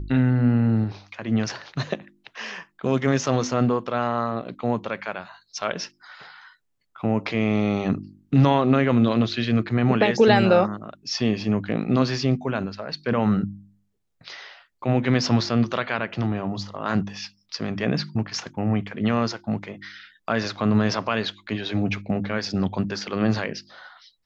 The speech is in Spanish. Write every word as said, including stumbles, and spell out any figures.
Mm, cariñosa. Como que me está mostrando otra, como otra cara, ¿sabes? Como que, no, no digamos, no, no estoy diciendo que me Está moleste ni enculando. nada, sí, sino que no sé si enculando, ¿sabes? Pero mm, como que me está mostrando otra cara que no me había mostrado antes, ¿sí me entiendes? Como que está como muy cariñosa, como que a veces cuando me desaparezco, que yo soy mucho como que a veces no contesto los mensajes,